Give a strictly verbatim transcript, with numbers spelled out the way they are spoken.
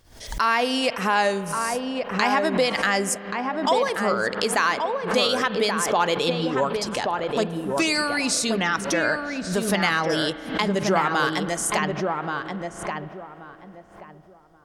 I have I, have, I haven't been as I haven't all been I've heard as, is that they have been spotted in New York together, like very soon after the finale and the drama and the scandal.